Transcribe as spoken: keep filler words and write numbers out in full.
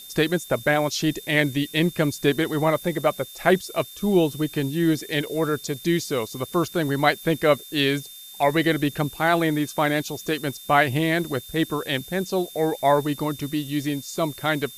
statements, the balance sheet, and the income statement. We want to think about the types of tools we can use in order to do so. So the first thing we might think of is, are we going to be compiling these financial statements by hand with paper and pencil, or are we going to be using some kind of